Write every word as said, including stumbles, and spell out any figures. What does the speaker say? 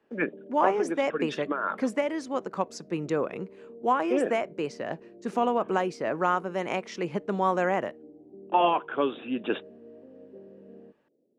Why is that better? Because that is what the cops have been doing. Why is yeah. that better to follow up later rather than actually hit them while they're at it? Oh, because you just